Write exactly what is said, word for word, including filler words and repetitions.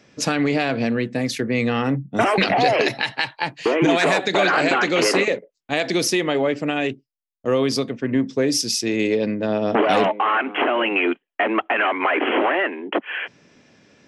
Time we have, Henry. Thanks for being on. Okay. no, I have to go. I have to go see it. I have to go see it. My wife and I are always looking for new places to see. And uh, well, I, I'm telling you, and and uh, my friend